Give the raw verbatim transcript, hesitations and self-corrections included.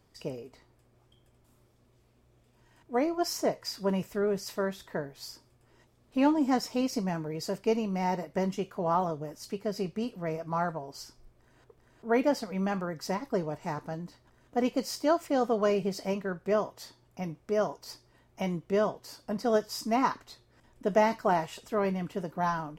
Cascade. Ray was six when he threw his first curse. He only has hazy memories of getting mad at Benji Kowalowitz because he beat Ray at marbles. Ray doesn't remember exactly what happened, but he could still feel the way his anger built and built and built until it snapped, the backlash throwing him to the ground.